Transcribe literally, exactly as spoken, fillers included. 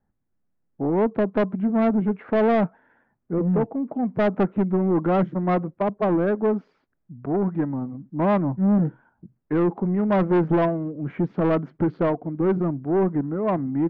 Pô, tá top demais, deixa eu te falar. Eu hum. tô com um contato aqui de um lugar chamado Papaléguas Burger, mano. Mano, hum. eu comi uma vez lá um, um X-salada especial com dois hambúrguer, meu amigo.